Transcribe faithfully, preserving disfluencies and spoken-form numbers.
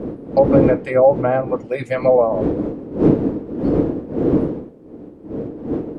hoping that the old man would leave him alone.